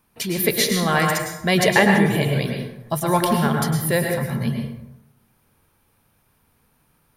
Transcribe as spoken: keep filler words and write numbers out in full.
a fictionalised Major Andrew Henry of the Rocky Mountain Fur Company.